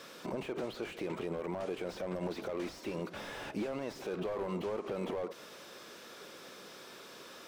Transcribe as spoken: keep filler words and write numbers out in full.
Începem să știm, prin urmare, ce înseamnă muzica lui Sting. Ea nu este doar un dor pentru a